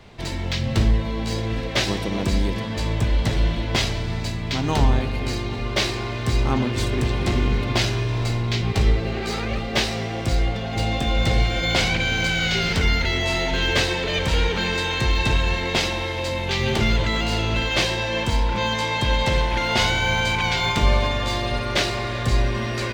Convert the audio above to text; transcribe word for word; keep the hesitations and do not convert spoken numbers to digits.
Vuoi tornare indietro? Ma no, è che amo gli sfreggi.